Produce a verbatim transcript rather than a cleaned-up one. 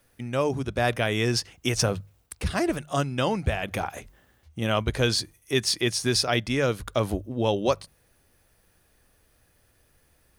You know who the bad guy is. It's a kind of an unknown bad guy, you know, because it's it's this idea of, of well, what